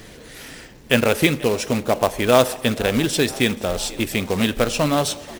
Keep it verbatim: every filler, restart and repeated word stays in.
En recintos con capacidad entre mil seiscientas y cinco mil personas